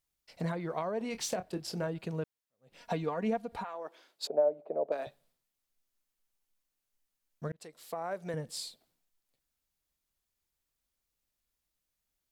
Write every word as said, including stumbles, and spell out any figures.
and how you're already accepted, so now you can live differently. How you already have the power, so now you can obey. We're going to take five minutes